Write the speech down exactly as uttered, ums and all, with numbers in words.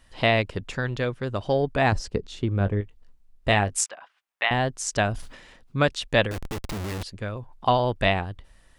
Hag had turned over the whole basket, she muttered. Bad stuff, bad stuff. Much better fifty years ago. All bad.